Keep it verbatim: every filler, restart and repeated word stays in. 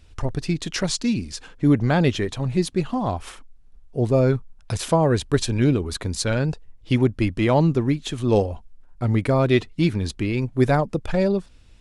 property to trustees who would manage it on his behalf, although, as far as Britannula was concerned, he would be beyond the reach of law, and regarded even as being without the pale of